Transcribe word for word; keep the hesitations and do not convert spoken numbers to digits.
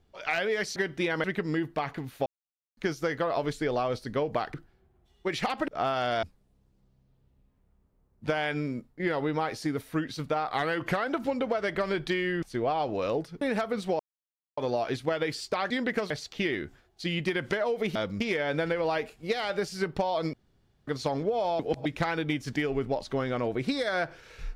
I think it's a good D M. We can move back and forth because they're going to obviously allow us to go back, which happened. Uh, then, you know, we might see the fruits of that. And I kind of wonder where they're going to do to our world. In Heaven's Ward a lot is where they staggered you because of S Q. So you did a bit over here, and then they were like, yeah, this is important. The song war, we kind of need to deal with what's going on over here.